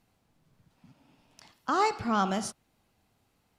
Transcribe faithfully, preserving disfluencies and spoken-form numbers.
I promise